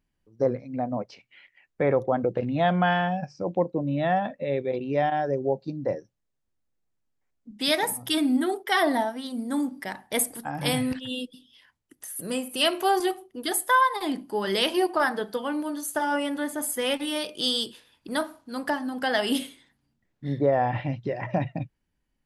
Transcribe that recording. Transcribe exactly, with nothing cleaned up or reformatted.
del- en la noche. Pero cuando tenía más oportunidad, eh, veía The Walking Dead. Vieras Ah, que nunca la vi, nunca. Escu- en ah, mi- mis tiempos, yo, yo estaba en el colegio cuando todo el mundo estaba viendo esa serie y, y no, nunca, nunca la vi. ya, ya.